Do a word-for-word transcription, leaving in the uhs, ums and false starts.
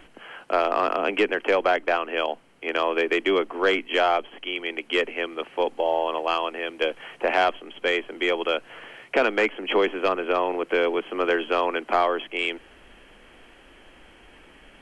uh, on getting their tailback downhill. You know, they, they do a great job scheming to get him the football and allowing him to, to have some space and be able to kind of make some choices on his own with the with some of their zone and power schemes.